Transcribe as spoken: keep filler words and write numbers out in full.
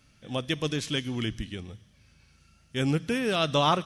മധ്യപ്രദേശിലേക്ക് വിളിപ്പിക്കുന്നത്. എന്നിട്ട് ആ ദ്വാർ